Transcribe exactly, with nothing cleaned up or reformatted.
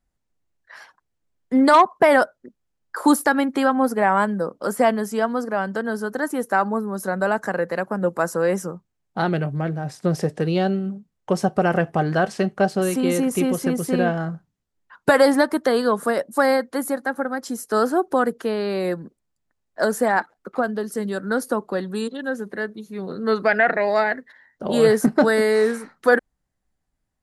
No, pero justamente íbamos grabando, o sea, nos íbamos grabando nosotras y estábamos mostrando la carretera cuando pasó eso. Ah, menos mal. ah, Entonces tenían cosas para respaldarse en caso de Sí, que sí, el sí, tipo se sí, sí. pusiera... Pero es lo que te digo, fue, fue de cierta forma chistoso porque, o sea, cuando el señor nos tocó el vidrio, nosotros dijimos, nos van a robar. Y Oh, después,